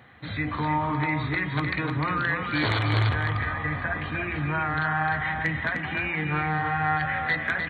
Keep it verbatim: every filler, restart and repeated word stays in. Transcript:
Com objeto que os moleques vai, pensa que vai, pensa que vai, pensa